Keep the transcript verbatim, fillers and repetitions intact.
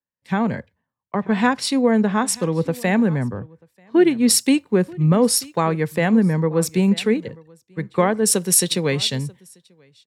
encountered. Or perhaps you were in the hospital with a family member. Who did you speak with most while your family member was being treated? Regardless of the situation,